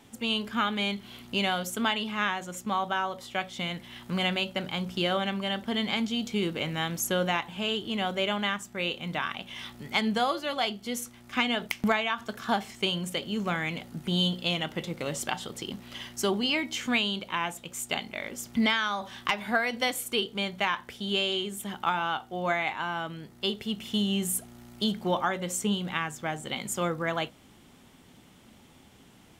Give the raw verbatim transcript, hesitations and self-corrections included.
being common. You know, if somebody has a small bowel obstruction, I'm going to make them N P O and I'm going to put an N G tube in them so that, hey, you know, they don't aspirate and die. And those are like just kind of right off the cuff things that you learn being in a particular specialty. So we are trained as extenders. Now, I've heard the statement that P As uh, or um, A P Ps equal are the same as residents, or we're like